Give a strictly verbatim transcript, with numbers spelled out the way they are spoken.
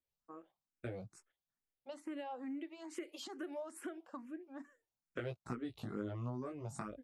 Evet. Mesela ünlü bir iş, iş adamı olsam kabul mü? Evet tabii ki önemli olan mesela